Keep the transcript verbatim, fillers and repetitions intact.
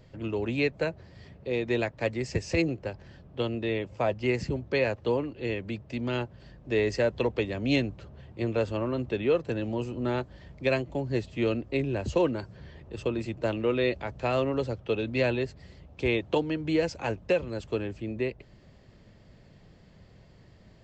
glorieta eh, de la calle sesenta, donde fallece un peatón eh, víctima de ese atropellamiento. En razón a lo anterior, tenemos una gran congestión en la zona, eh, solicitándole a cada uno de los actores viales que tomen vías alternas con el fin de